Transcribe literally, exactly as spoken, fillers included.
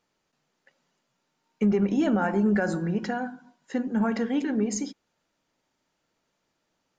In dem ehemaligen Gasometer finden heute regelmäßig